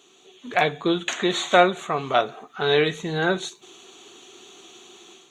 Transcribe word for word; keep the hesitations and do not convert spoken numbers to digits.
A good crystal from bad, and everything else